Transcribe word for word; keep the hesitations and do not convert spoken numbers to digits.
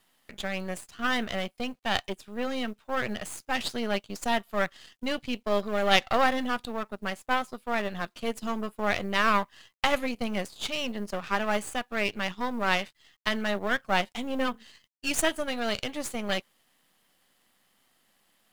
during this time. And I think that it's really important, especially like you said, for new people who are like, oh, I didn't have to work with my spouse before, I didn't have kids home before, and now everything has changed. And so how do I separate my home life and my work life? And you know, you said something really interesting, like